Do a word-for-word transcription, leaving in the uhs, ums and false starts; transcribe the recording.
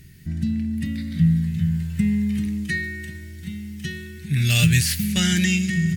Love is funny.